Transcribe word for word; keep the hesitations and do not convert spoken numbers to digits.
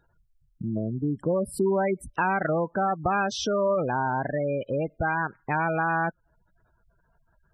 Mundiko zuaitz arroka baso larre eta alak.